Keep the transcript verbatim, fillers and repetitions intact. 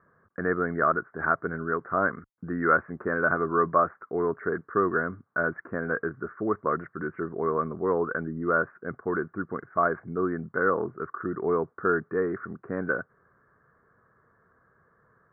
enabling the audits to happen in real time. The U S and Canada have a robust oil trade program, as Canada is the fourth largest producer of oil in the world, and the U S imported three point five million barrels of crude oil per day from Canada.